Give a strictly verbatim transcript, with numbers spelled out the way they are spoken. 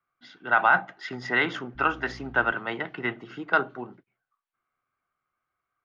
gravat s'insereix un tros de cinta vermella que identifica el punt.